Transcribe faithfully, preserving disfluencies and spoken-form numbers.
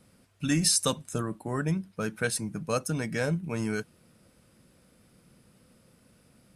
Please stop the recording by pressing the button again when you have